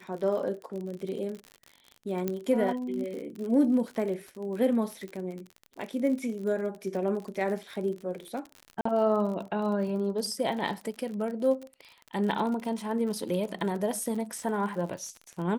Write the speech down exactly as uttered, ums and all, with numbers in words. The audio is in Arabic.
حدائق ومدري ايه، يعني كده اه آه، مود مختلف وغير مصر كمان. اكيد انتي جربتي طالما كنت قاعدة في الخليج برضو، صح؟ اه اه يعني بصي انا افتكر برضو ان اه ما كانش عندي مسؤوليات. انا درست هناك سنة واحدة بس، تمام.